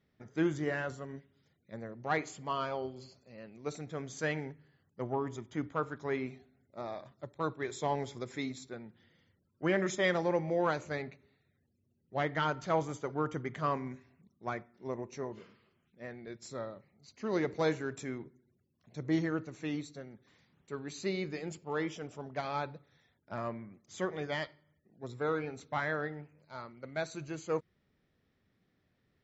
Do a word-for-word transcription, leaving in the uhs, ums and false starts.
enthusiasm and their bright smiles, and listen to them sing the words of two perfectly uh, appropriate songs for the feast. And we understand a little more, I think, why God tells us that we're to become like little children. And it's uh, it's truly a pleasure to to be here at the feast and to receive the inspiration from God. Um, certainly that was very inspiring. Um, the messages so